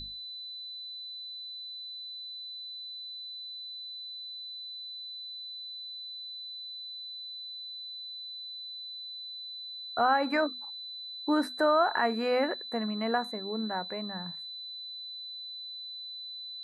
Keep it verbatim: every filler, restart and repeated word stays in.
Ay, yo justo ayer terminé la segunda apenas.